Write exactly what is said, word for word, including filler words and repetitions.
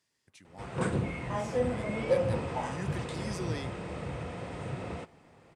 what you want. And, and you could easily